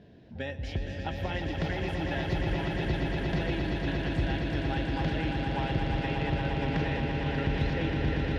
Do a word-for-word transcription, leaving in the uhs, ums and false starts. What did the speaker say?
Bitch, I find it crazy that you're going to play and acting like my lady while you dated other men. You're the savior.